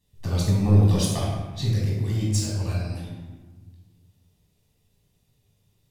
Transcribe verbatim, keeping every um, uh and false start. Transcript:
tällaista muutosta siitäkin, kuin itse olen